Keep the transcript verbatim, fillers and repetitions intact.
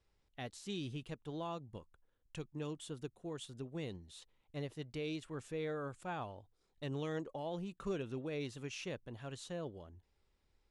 At sea he kept a logbook, took notes of the course of the winds, and if the days were fair or foul, and learned all he could of the ways of a ship and how to sail one.